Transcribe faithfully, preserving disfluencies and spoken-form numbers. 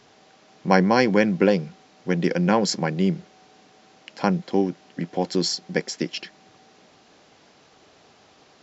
My mind went blank when they announced my name, Tan told reporters backstage.